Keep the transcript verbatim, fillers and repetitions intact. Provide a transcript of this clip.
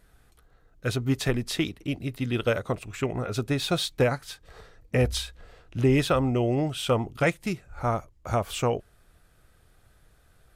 altså vitalitet ind i de litterære konstruktioner. Altså det er så stærkt at læse om nogen, som rigtig har haft sorg.